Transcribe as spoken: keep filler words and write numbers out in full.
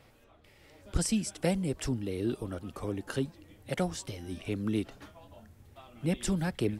Præcist hvad Neptun lavede under den kolde krig, er dog stadig hemmeligt. Neptun har gennem